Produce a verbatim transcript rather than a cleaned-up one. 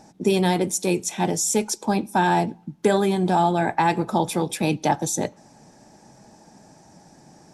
the United States had a six point five billion dollars agricultural trade deficit.